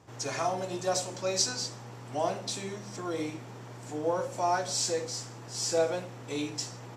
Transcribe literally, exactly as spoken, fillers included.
to how many decimal places? one, two, three, four, five, six, seven, eight,